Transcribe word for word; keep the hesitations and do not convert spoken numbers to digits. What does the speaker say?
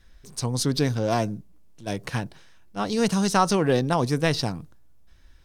从苏建和案来看，那因为他会杀错人，那我就在想